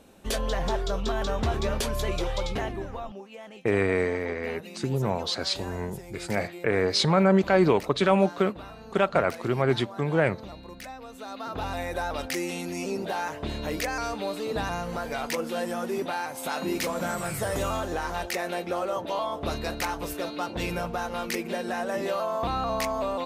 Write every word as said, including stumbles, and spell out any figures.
えー、次の写真ですね、えー、しまなみ海道、こちらもく蔵から車でじゅっぷんぐらいの